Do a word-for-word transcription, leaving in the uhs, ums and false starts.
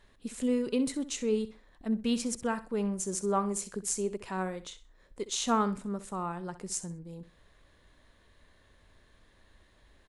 He flew into a tree and beat his black wings as long as he could see the carriage that shone from afar like a sunbeam.